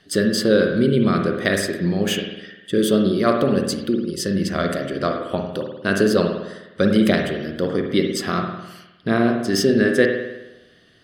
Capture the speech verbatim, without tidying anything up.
侦测 minima 的 passive motion， 就是说你要动了几度，你身体才会感觉到有晃动。那这种本体感觉呢都会变差。那只是呢在